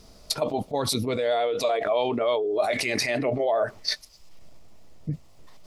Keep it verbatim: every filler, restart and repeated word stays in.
couple of courses with her, I was like, oh no, I can't handle more.